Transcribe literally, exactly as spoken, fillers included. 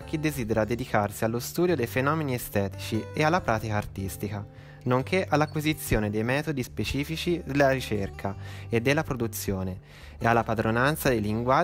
chi desidera dedicarsi allo studio dei fenomeni estetici e alla pratica artistica, nonché all'acquisizione dei metodi specifici della ricerca e della produzione e alla padronanza dei linguaggi